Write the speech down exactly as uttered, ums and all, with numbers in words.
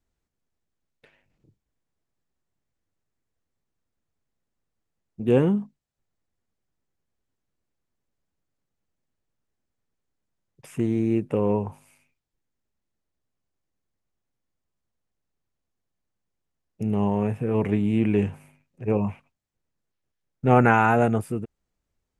¿Ya? Sí, todo. No, es horrible. Pero, no, nada, nosotros.